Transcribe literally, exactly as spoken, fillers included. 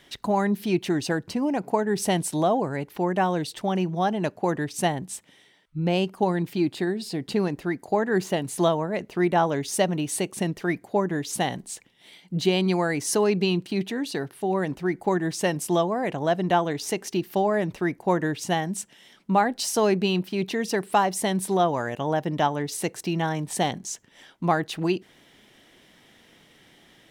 Corn futures are two and a quarter cents lower at four dollars twenty-one and a quarter cents. May corn futures are two and three quarter cents lower at three dollars seventy-six and three quarter cents. January soybean futures are four and three quarter cents lower at eleven dollars sixty-four and three quarter cents. March soybean futures are five cents lower at eleven dollars sixty-nine cents. March wheat